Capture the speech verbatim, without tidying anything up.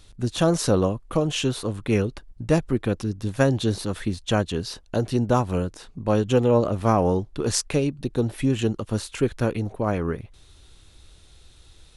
The Chancellor, conscious of guilt, deprecated the vengeance of his judges and endeavoured, by a general avowal, to escape the confusion of a stricter inquiry.